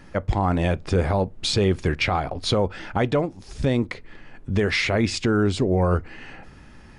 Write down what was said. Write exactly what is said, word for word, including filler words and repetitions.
upon it to help save their child. So I don't think they're shysters or